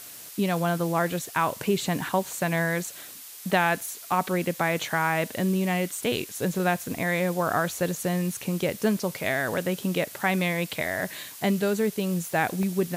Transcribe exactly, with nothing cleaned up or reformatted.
you know, one of the largest outpatient health centers that's operated by a tribe in the United States. And so that's an area where our citizens can get dental care, where they can get primary care. And those are things that we would